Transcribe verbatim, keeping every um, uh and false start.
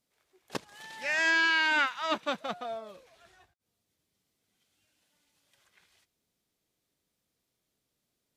Yeah! Oh!